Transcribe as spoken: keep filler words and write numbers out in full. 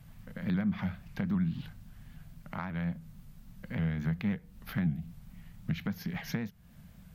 لمحة تدل على ذكاء فني مش بس إحساس.